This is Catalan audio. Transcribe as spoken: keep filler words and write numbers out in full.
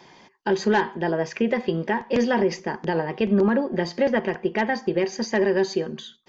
El solar de la descrita finca és la resta de la d'aquest número després de practicades diverses segregacions.